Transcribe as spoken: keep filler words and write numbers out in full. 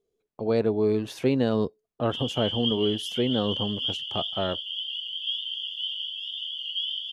away to Wolves three nil, or sorry, at home to Wolves three nil at home to Crystal Palace.